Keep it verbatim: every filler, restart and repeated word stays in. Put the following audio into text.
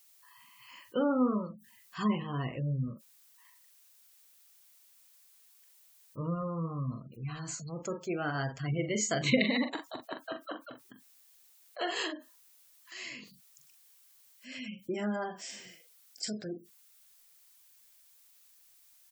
うん。はいはい。うん。うーん。いや、その時は大変でしたね。いやー、ちょっと